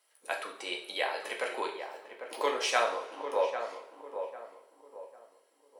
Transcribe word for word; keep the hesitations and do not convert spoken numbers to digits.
a tutti gli altri, per cui conosciamo un po'